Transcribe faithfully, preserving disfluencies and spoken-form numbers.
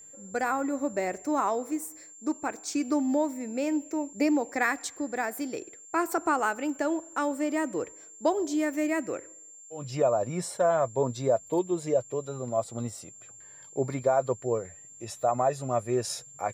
Braulio Roberto Alves, do Partido Movimento Democrático Brasileiro. Passo a palavra, então, ao vereador. Bom dia, vereador. Bom dia, Larissa. Bom dia a todos e a todas do nosso município. Obrigado por estar mais uma vez